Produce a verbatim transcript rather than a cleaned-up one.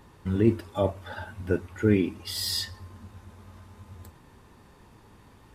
Lit up the trees.